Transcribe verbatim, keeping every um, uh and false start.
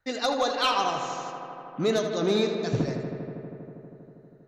الأول أعرف من الضمير الثاني.